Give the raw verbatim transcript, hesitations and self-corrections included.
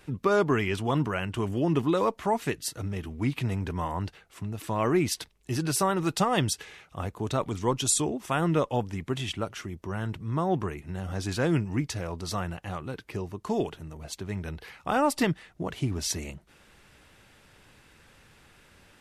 Burberry is one brand to have warned of lower profits amid weakening demand from the Far East. Is it a sign of the times? I caught up with Roger Saul, founder of the British luxury brand Mulberry, who now has his own retail designer outlet, Kilver Court, in the west of England. I asked him what he was seeing.